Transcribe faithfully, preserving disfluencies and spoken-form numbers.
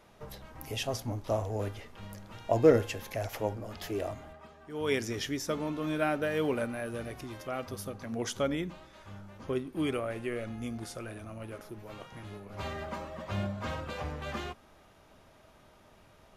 És azt mondta, hogy a göröcsöt kell fognod, fiam. Jó érzés visszagondolni rá, de jó lenne ezen egy kicsit változtatni mostanin, hogy újra egy olyan nimbusza legyen a magyar futballnak, mint volt.